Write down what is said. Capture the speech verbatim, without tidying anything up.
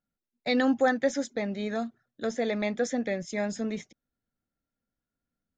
En un puente suspendido, los elementos en tensión son distintos.